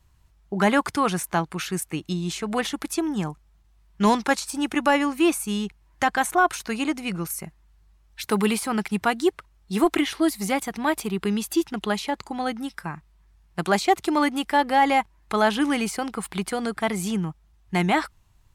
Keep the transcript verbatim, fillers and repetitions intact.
Уголек тоже стал пушистый и еще больше потемнел. Но он почти не прибавил в весе и так ослаб, что еле двигался. Чтобы лисенок не погиб, его пришлось взять от матери и поместить на площадку молодняка. На площадке молодняка Галя положила лисенка в плетеную корзину, на мягкую